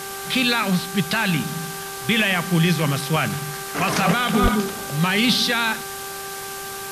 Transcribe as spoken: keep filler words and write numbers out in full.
kila hospitali bila ya kuulizwa maswali, kwa sababu maisha